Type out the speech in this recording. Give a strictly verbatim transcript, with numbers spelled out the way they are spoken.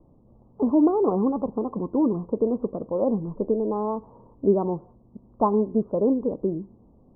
es humano, es una persona como tú, no es que tiene superpoderes, no es que tiene nada, digamos, tan diferente a ti.